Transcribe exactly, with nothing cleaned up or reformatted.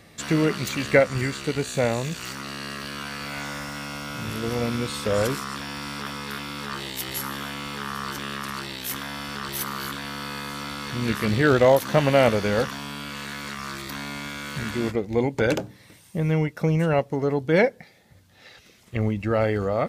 to it and she's gotten used to the sound. And a little on this side. And you can hear it all coming out of there. And do it a little bit. And then we clean her up a little bit. And we dry her off.